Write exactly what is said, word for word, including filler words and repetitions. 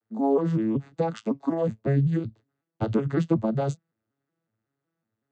Кожу, так что кровь пойдет, а только что подаст.